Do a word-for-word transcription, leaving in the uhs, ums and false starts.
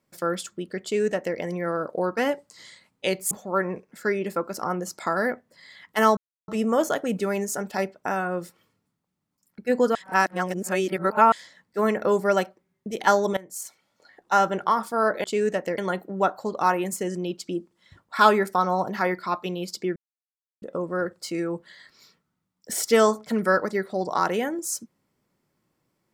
first week or two that they're in your orbit, it's important for you to focus on this part. And I'll be most likely doing some type of Google Doc, going over like the elements of an offer and two that they're in, like what cold audiences need to be, how your funnel and how your copy needs to be over to still convert with your cold audience.